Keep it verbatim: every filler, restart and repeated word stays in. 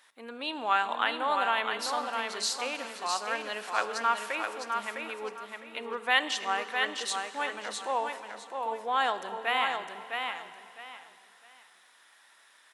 In the meanwhile, I know that I am in some things a state of father, and that if I was not faithful to him, he would, in revenge-like or in disappointment or both, go wild and bad.